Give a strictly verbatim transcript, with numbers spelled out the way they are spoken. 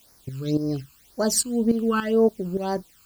nnyo. Wasuubirwayo okugwa